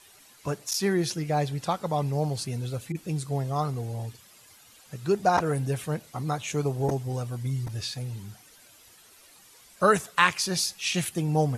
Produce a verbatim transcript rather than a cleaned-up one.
But seriously, guys, we talk about normalcy, and there's a few things going on in the world. Like good, bad, or indifferent, I'm not sure the world will ever be the same. Earth axis shifting moment.